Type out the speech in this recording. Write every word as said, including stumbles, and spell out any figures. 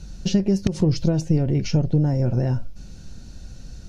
Josek ez du frustraziorik sortu nahi ordea.